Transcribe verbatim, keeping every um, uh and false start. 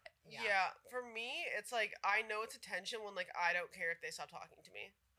Yeah. yeah, for me, it's like, I know it's attention when, like, I don't care if they stop talking to me.